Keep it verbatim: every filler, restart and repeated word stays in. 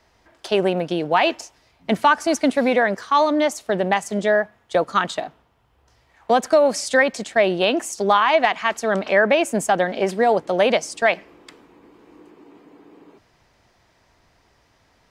Kaylee McGee-White, and Fox News contributor and columnist for The Messenger, Joe Concha. Well, let's go straight to Trey Yingst, live at Hatzerim Air Base in southern Israel with the latest. Trey.